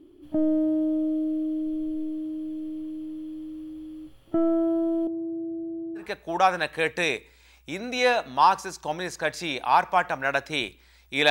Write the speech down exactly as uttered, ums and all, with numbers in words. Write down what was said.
கூடாது என கேட்டு இந்திய மார்க்சிஸ்ட் கம்யூனிஸ்ட் கட்சி ஆர்ப்பாட்டம் நடத்தி